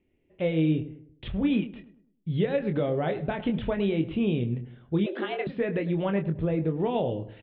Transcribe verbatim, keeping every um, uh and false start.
a tweet years ago, right? Back in twenty eighteen, where you kind of said that you wanted to play the role.